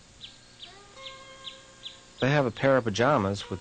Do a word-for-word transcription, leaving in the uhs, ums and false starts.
They have a pair of pajamas with